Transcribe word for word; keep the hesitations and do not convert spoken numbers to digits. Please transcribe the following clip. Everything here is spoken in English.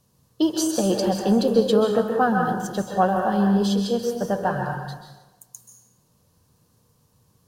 Each state has individual requirements to qualify initiatives for the ballot.